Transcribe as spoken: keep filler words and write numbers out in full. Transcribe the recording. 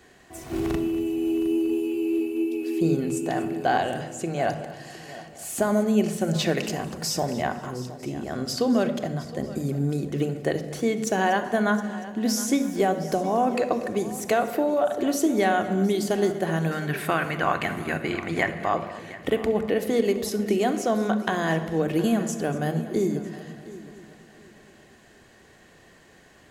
Finstämt där, signerat Sanna Nilsson, Shirley Clamp och Sonja Aldén. Så mörk är natten i midvintertid så här denna Lucia-dag, och vi ska få Lucia mysa lite här nu under förmiddagen. Det gör vi med hjälp av reporter Filip Sundén som är på Renströmmen i